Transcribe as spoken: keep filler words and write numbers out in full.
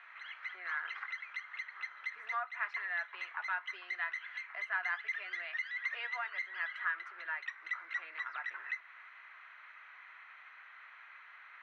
You know, he's more passionate about being, about being like a South African, where everyone doesn't have time to be like complaining about being like.